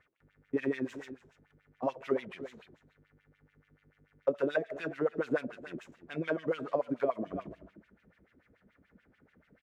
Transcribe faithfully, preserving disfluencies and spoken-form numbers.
It is outrageous that elected representatives and members of the government